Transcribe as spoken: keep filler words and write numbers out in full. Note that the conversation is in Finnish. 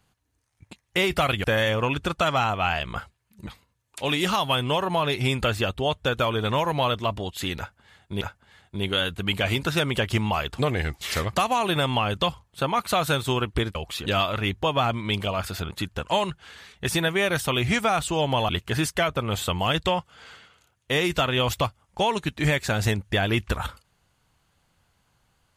ei tarjoa eurolitra tai vähän vähemmän. Oli ihan vain normaali hintaisia tuotteita, oli ne normaalit laput siinä. Niin, niin että minkä hintaisia mikäkin maito. No niin, selvä. Tavallinen maito, se maksaa sen suurin piirtein. Ja riippuu vähän minkälaista se nyt sitten on. Ja siinä vieressä oli hyvä suomalainen, eli siis käytännössä maito, ei tarjousta, kolmekymmentäyhdeksän senttiä litra.